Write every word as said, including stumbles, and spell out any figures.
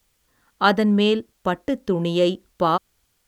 அதன்மேல் பட்டுத் துணியை பா.